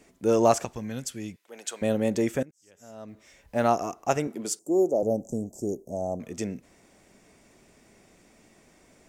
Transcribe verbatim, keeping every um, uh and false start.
the last couple of minutes, we went into a man-to-man defense. Yes. Um, and I, I think it was good. I don't think it um, it didn't